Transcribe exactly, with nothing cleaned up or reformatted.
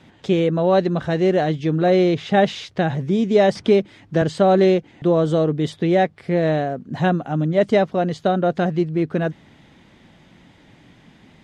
که مواد مخدر از جمله شش تهدیدی است که در سال دو هزار و بیست و یک هم امنیت افغانستان را تهدید می‌کند.